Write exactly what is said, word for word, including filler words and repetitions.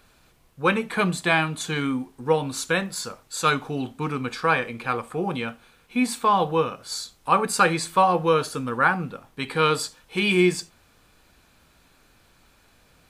When it comes down to Ron Spencer, so-called Buddha Maitreya in California, he's far worse. I would say he's far worse than Miranda, because he is